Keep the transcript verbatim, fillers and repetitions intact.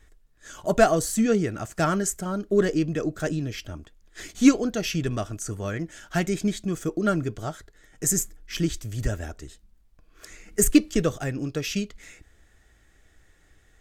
Ob er aus Syrien, Afghanistan oder eben der Ukraine stammt. Hier Unterschiede machen zu wollen, halte ich nicht nur für unangebracht, es ist schlicht widerwärtig. Es gibt jedoch einen Unterschied,